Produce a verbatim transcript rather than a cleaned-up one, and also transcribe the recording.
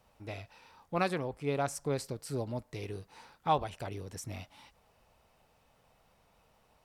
で、同じようにオキュラスクエストツーを持っている青葉光をですね